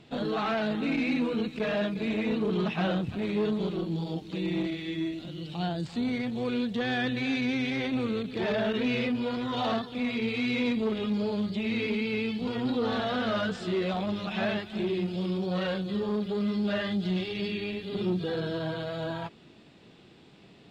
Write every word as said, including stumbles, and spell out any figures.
العلي الكبير الحفيظ المقيم الحسيب الجليل الكريم الرقيب المجيب الواسع الحكيم الودود المجيد الباع